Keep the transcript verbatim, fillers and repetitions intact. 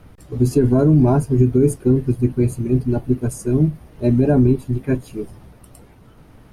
Observar um máximo de dois campos de conhecimento na aplicação é meramente indicativo.